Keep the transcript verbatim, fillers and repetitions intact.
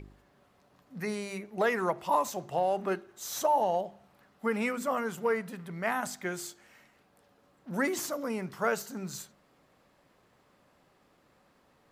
the later Apostle Paul, but Saul, when he was on his way to Damascus, recently in Preston's